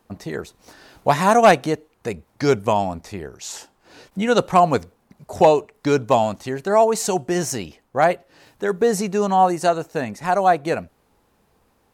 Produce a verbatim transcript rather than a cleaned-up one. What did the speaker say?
volunteers. Well, how do I get the good volunteers? You know the problem with, quote, good volunteers? They're always so busy, right? They're busy doing all these other things. How do I get them?